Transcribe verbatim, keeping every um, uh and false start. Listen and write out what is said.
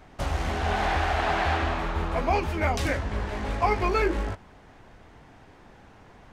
Emotion out there. Unbelievable.